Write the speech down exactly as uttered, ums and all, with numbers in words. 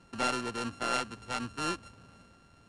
Body within five to ten feet.